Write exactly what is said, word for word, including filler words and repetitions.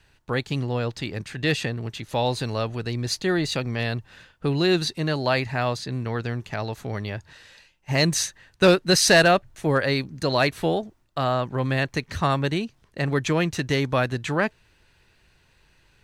breaking loyalty and tradition when she falls in love with a mysterious young man who lives in a lighthouse in Northern California. Hence the the setup for a delightful uh, romantic comedy. And we're joined today by the director